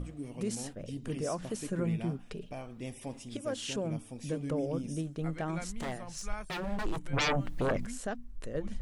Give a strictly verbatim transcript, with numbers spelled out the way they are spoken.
This way, with the officer on duty, he was shown the door leading downstairs. Only it won't be accepted